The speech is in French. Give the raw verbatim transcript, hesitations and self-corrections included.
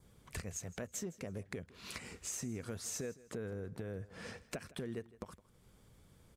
très sympathique avec ses recettes de tartelettes portugaises